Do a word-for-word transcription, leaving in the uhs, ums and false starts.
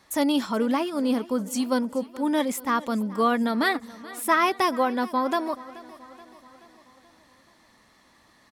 शनिहरूलाई उनीहरूको जीवनको पुनर्स्थापन गर्नमा सहायता गर्न पाउँदा म